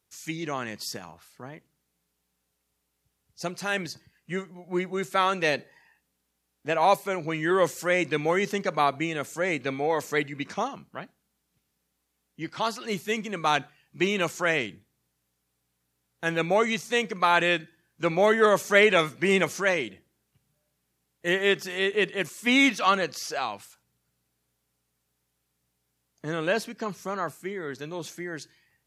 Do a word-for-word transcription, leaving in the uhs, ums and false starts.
feed on itself, right? Sometimes you we, we found that that often when you're afraid, the more you think about being afraid, the more afraid you become, right? You're constantly thinking about being afraid. And the more you think about it, the more you're afraid of being afraid. It, it, it, it feeds on itself. And unless we confront our fears, then those fears